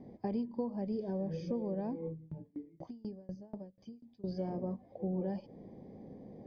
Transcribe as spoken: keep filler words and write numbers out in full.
Ariko hari abashobora kwibaza bati tuzabakura he